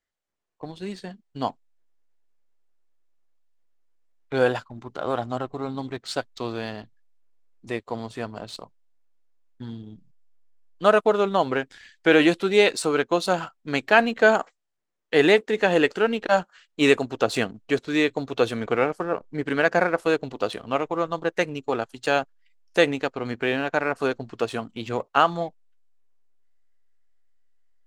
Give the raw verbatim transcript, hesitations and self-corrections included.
¿Cómo se dice? No, lo de las computadoras, no recuerdo el nombre exacto de, de cómo se llama eso. Mm, no recuerdo el nombre, pero yo estudié sobre cosas mecánicas, eléctricas, electrónicas y de computación. Yo estudié computación, mi carrera fue- mi primera carrera fue de computación. No recuerdo el nombre técnico, la ficha técnica, pero mi primera carrera fue de computación y yo amo